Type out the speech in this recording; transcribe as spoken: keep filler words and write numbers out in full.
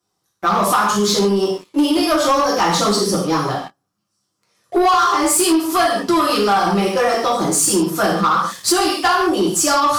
然后发出声音，你那个时候的感受是怎么样的？哇，很兴奋。对了，每个人都很兴奋哈。所以当你教